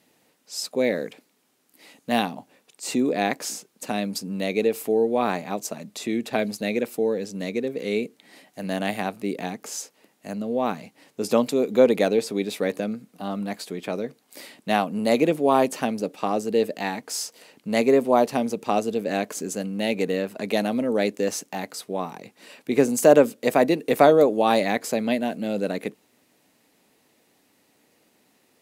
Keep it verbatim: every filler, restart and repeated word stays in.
squared. Now, two x times negative four y outside. two times negative four is negative eight, and then I have the x and the y. Those don't do, go together, so we just write them um, next to each other. Now, negative y times a positive x. Negative y times a positive x is a negative. Again, I'm going to write this xy, because instead of, if I did, if I wrote yx, I might not know that I could